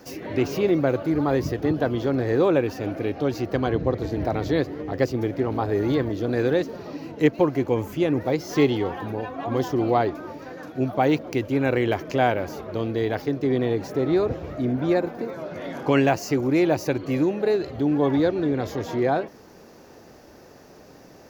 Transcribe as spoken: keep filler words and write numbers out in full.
deciden invertir más de setenta millones de dólares entre todo el sistema de aeropuertos internacionales, acá se invirtieron más de diez millones de dólares, es porque confía en un país serio como, como es Uruguay. Un país que tiene reglas claras, donde la gente viene del exterior, invierte con la seguridad y la certidumbre de un gobierno y una sociedad